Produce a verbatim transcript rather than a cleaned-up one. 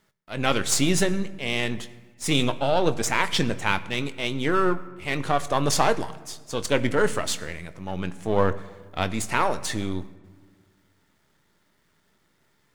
another season and seeing all of this action that's happening, and you're handcuffed on the sidelines. So it's got to be very frustrating at the moment for uh, these talents who